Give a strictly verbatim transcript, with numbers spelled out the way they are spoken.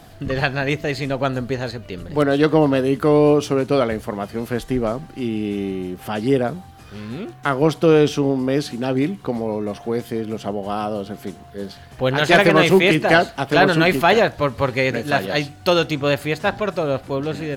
de las narices, sino cuando empieza septiembre. Bueno, yo como me dedico sobre todo a la información festiva y fallera, ¿Mm? agosto es un mes inhábil, como los jueces, los abogados, en fin. Es, pues no será que no hay fiestas. Claro, no hay fallas, por, porque las, hay todo tipo de fiestas por todos los pueblos y de